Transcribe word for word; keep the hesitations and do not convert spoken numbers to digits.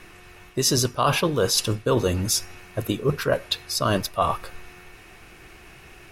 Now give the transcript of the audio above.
This is a partial list of buildings at the Utrecht Science Park.